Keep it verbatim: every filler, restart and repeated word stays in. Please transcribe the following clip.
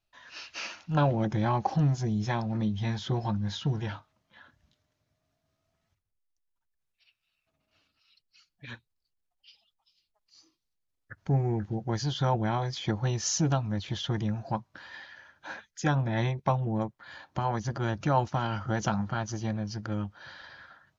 那我得要控制一下我每天说谎的数量。不不不，我是说我要学会适当的去说点谎，这样来帮我把我这个掉发和长发之间的这个